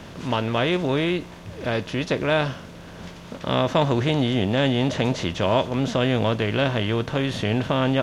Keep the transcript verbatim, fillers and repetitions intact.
民委會誒主席咧，阿方浩軒議員咧已經請辭咗，咁所以我哋咧係要推選翻一